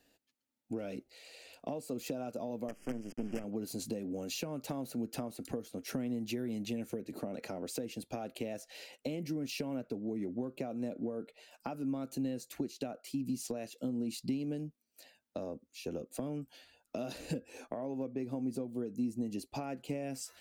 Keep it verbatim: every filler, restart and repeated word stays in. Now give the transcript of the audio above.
Right. Also, shout out to all of our friends that's been down with us since day one. Sean Thompson with Thompson Personal Training, Jerry and Jennifer at the Chronic Conversations podcast, Andrew and Sean at the Warrior Workout Network, Ivan Montanez, twitch.tv slash Unleashed Demon. Uh, shut up, phone. Uh, are all of our big homies over at These Ninjas Podcasts.